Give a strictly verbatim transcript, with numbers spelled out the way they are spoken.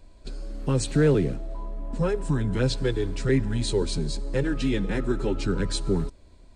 Australia. Prime for investment in trade resources, energy and agriculture export.